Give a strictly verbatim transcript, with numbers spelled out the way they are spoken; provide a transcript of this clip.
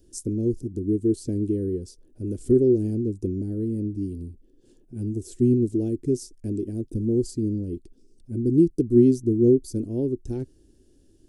It's the mouth of the river Sangarius, and the fertile land of the Mariandini, and the stream of Lycus, and the Anthemosian lake, and beneath the breeze the ropes and all the tack